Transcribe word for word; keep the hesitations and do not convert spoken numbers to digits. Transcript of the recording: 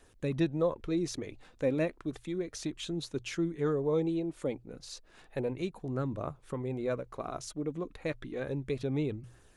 They did not please me. They lacked with few exceptions the true Erewhonian frankness, and an equal number, from any other class, would have looked happier and better men.